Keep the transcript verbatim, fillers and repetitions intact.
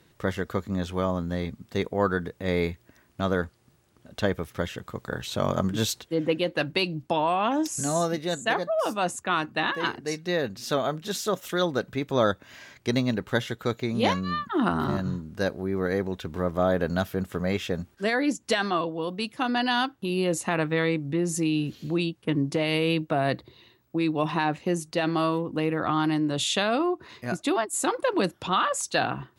pressure cooking as well, and they, they ordered a another type of pressure cooker. So I'm just... Did they get the big boss? No, they just... Several they got, of us got that. They, they did. So I'm just so thrilled that people are getting into pressure cooking yeah. and, and that we were able to provide enough information. Larry's demo will be coming up. He has had a very busy week and day, but we will have his demo later on in the show. Yeah. He's doing something with pasta.